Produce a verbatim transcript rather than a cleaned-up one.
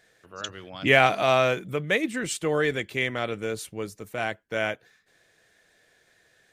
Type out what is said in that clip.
for everyone. Yeah, uh, the major story that came out of this was the fact that